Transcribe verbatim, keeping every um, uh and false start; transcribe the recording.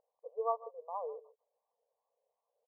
If you want to be married,